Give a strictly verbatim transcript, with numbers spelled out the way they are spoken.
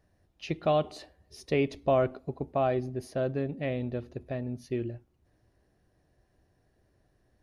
Chilkat State Park occupies the southern end of the peninsula.